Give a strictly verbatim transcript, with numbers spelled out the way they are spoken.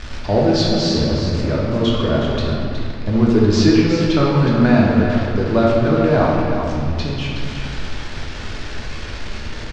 All this was said with the utmost gravity, and with a decision of tone and manner that left no doubt about the intention.